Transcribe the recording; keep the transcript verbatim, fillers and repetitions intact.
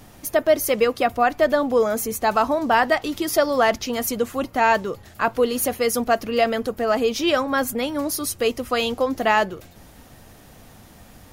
A percebeu que a porta da ambulância estava arrombada e que o celular tinha sido furtado. A polícia fez um patrulhamento pela região, mas nenhum suspeito foi encontrado.